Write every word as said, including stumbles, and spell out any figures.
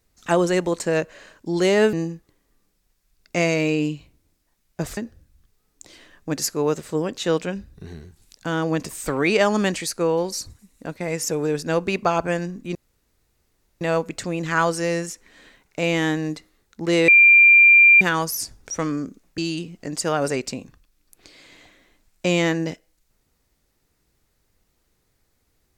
I was able to live in a, a went to school with affluent children, mm-hmm. uh, went to three elementary schools. Okay, so there was no bebopping, you know, between houses, and lived in a house from B until I was eighteen. And